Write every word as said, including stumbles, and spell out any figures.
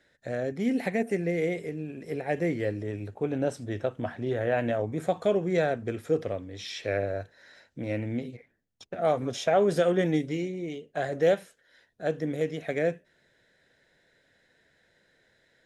آه، دي الحاجات اللي ايه ال- العادية اللي اللي كل الناس بتطمح ليها يعني، او بيفكروا بيها بالفطرة، مش آه، يعني م- اه مش عاوز اقول ان دي اهداف قد ما هي دي حاجات.